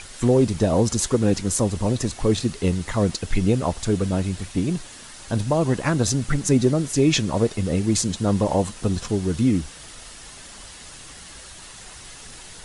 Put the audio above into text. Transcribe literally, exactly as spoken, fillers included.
Floyd Dell's discriminating assault upon it is quoted in Current Opinion, October nineteen fifteen, and Margaret Anderson prints a denunciation of it in a recent number of The Literal Review.